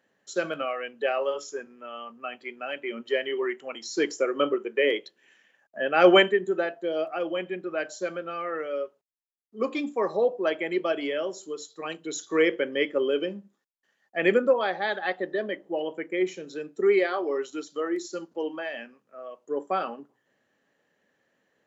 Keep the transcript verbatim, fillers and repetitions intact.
seminar in Dallas in uh, nineteen ninety on January twenty-sixth. I remember the date. And I went into that, uh, I went into that seminar uh, looking for hope like anybody else was trying to scrape and make a living. And even though I had academic qualifications, in three hours, this very simple man, uh, profound,